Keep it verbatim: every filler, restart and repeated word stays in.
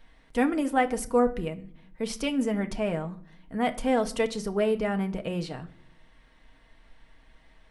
Germany's like a scorpion. Her sting's in her tail, and that tail stretches away down into Asia.